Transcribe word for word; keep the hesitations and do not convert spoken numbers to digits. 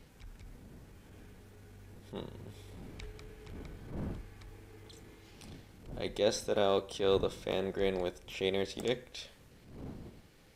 Hmm. I guess that I'll kill the Fangrain with Chainer's Edict.